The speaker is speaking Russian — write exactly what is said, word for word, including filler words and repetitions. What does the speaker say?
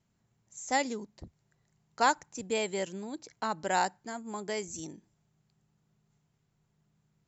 салют как тебя вернуть обратно в магазин